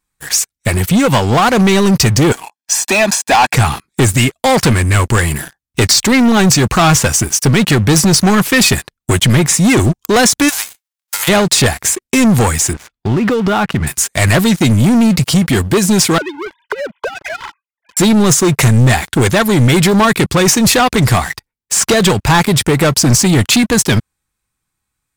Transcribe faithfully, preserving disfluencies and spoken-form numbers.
And if you have a lot of mailing to do, Stamps dot com is the ultimate no-brainer. It streamlines your processes to make your business more efficient, which makes you less busy. Mail checks, invoices, legal documents, and everything you need to keep your business running with Stamps dot com. Seamlessly connect with every major marketplace and shopping cart. Schedule package pickups and see your cheapest and